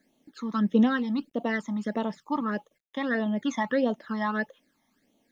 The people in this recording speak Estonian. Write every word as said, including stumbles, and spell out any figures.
Suud on finaali mittepääsemise pärast kurvad, kellele nad ise pöialt hoiavad.